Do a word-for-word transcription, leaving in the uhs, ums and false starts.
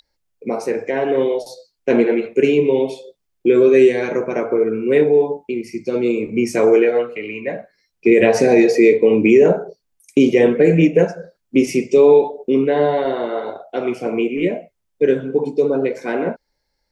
más cercanos, también a mis primos. Luego de ahí agarro para Pueblo Nuevo y visito a mi bisabuela Evangelina, que gracias a Dios sigue con vida. Y ya en Pailitas visito una, a mi familia, pero es un poquito más lejana.